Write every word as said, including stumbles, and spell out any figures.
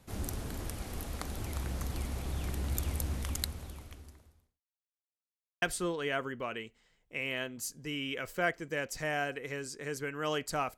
Absolutely everybody. And the effect that that's had has, has been really tough.